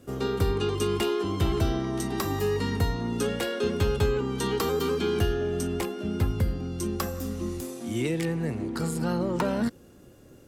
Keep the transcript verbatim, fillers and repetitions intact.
Yerinin kızgalda